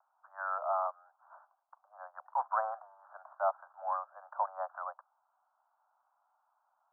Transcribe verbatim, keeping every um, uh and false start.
for your, um, you know, your brandies and stuff is more in cognac or like